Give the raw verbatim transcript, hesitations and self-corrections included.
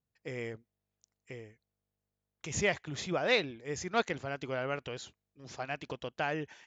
eh, eh, que sea exclusiva de él. Es decir, no es que el fanático de Alberto es un fanático total